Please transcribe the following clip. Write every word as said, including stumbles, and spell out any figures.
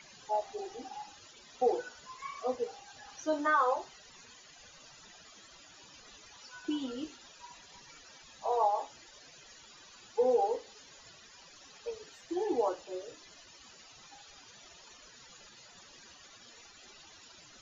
that will be four. Okay, so now speed of boat in still water